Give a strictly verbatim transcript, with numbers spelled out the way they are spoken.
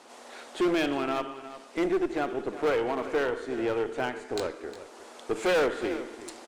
Two men went up into the temple to pray, one a Pharisee, the other a tax collector. The Pharisee